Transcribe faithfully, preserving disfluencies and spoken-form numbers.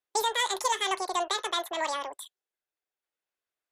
Wiesenthal and Killaha located on Bertha Benz Memorial Route.